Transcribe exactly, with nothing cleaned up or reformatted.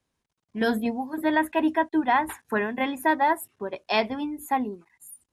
Los dibujos de las caricaturas fueron realizadas por Edwin Salinas.